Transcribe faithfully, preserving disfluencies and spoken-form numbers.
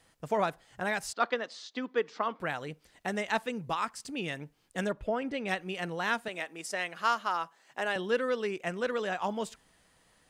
the four oh five, and I got stuck in that stupid Trump rally, and they effing boxed me in, and they're pointing at me and laughing at me, saying, ha ha, and I literally, and literally, I almost